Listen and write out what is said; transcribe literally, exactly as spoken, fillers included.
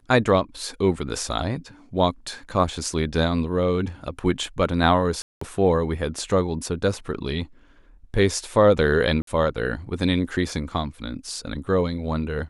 I dropped over the side, walked cautiously down the road up which but an hour or so before we had struggled so desperately, paced farther and farther with an increasing confidence and a growing wonder.